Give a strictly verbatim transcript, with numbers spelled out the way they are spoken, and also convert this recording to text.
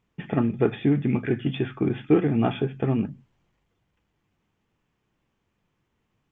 За всю демократическую историю нашей страны.